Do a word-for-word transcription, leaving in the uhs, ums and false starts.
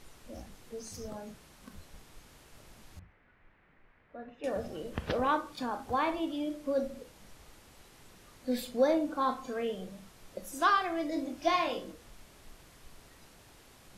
Yeah, this one. Confuse me. Rob Top, why did you put the swing cop train? It's not even in the game.